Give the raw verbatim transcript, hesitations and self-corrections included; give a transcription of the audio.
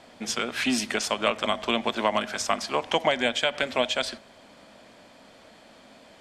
fizică sau de altă natură împotriva manifestanților. Tocmai de aceea, pentru acea situație,